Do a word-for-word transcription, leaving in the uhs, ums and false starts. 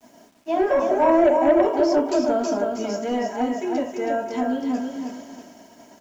Yeah, I, I want to support those artists. They, I think that they are talented.